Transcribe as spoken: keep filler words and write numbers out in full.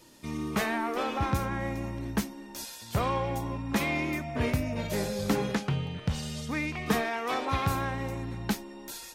Caroline told me bleeding, sweet Caroline.